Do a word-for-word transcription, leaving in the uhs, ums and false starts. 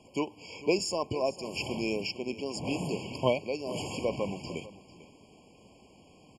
Là, il s'est un peu raté. Hein. Je, connais, je connais bien ce build. Ouais. Là, il y a un truc qui va pas, mon poulet.